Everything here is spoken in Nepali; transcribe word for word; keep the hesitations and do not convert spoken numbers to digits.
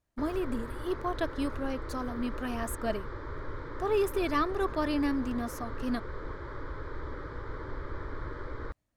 मैले धेरै पटक यो प्रयोग चलाउने प्रयास गरेँ तर यसले राम्रो परिणाम दिन सकेन।